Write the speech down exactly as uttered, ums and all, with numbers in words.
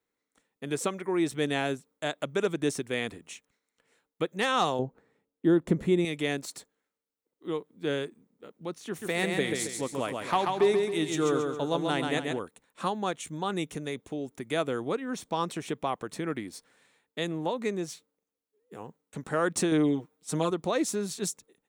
and to some degree has been as at a bit of a disadvantage. But now you're competing against you know, the what's your, your fan, fan base, base look like? like? How, How big, big is your, your alumni, alumni network? network? How much money can they pull together? What are your sponsorship opportunities? And Logan is, you know, compared to some other places, just